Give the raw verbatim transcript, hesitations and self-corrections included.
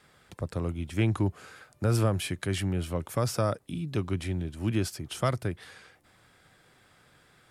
Patologii Dźwięku. Nazywam się Kazimierz Walkwasa i do godziny dwudziestej czwartej